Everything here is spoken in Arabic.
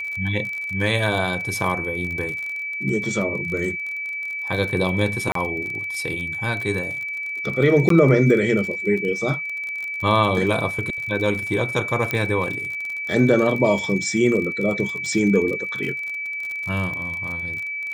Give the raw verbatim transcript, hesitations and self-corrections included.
مية تسعة وأربعين باين. مية وتسعة وأربعين. حاجة كده، أو مية تسعة وتسعين حاجة كده يعني. تقريبا كلهم عندنا هنا في افريقيا صح؟ اه لا، أفريقيا فيها دول كتير، أكتر قارة فيها دول إيه. عندنا أربعة وخمسين ولا ثلاثة وخمسين دولة تقريبا. اه اه حاجة كده.